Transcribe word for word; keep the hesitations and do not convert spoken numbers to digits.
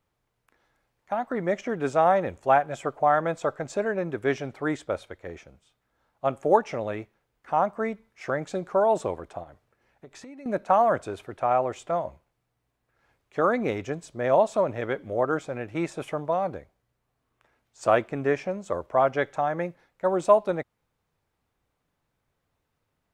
Concrete mixture design and flatness requirements are considered in Division three specifications. Unfortunately, concrete shrinks and curls over time, exceeding the tolerances for tile or stone. Curing agents may also inhibit mortars and adhesives from bonding. Site conditions or project timing can result in